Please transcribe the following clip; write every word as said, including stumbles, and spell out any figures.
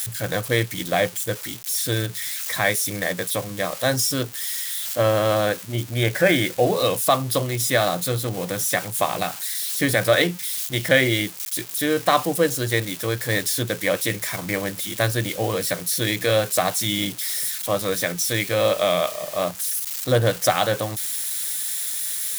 可能会比来的比吃开心来的重要。但是，呃，你你也可以偶尔放纵一下啦，这是我的想法啦。就想说，哎，你可以就就是大部分时间你都可以吃的比较健康，没有问题。但是你偶尔想吃一个炸鸡，或者想吃一个呃呃任何炸的东西，